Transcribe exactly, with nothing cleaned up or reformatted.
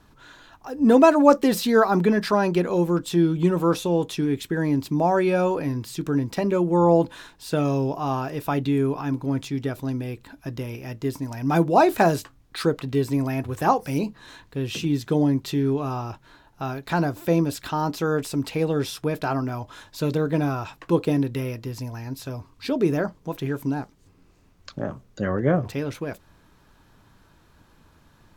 No matter what this year, I'm going to try and get over to Universal to experience Mario and Super Nintendo World. So uh, if I do, I'm going to definitely make a day at Disneyland. My wife has trip to Disneyland without me because she's going to uh, uh, kind of famous concerts, some Taylor Swift, I don't know. So they're going to bookend a day at Disneyland. So she'll be there. We'll have to hear from that. Yeah, there we go. Taylor Swift.